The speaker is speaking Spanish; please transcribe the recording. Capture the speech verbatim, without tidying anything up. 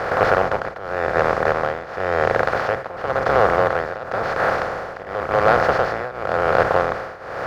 Puede ser un poquito de, de, de maíz eh, seco, solamente lo, lo rehidratas, lo, lo lanzas así al, al, con,